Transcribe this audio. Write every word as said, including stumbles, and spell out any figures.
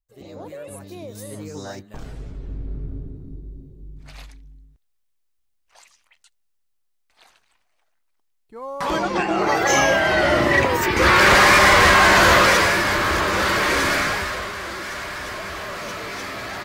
Video we are watching this video right now.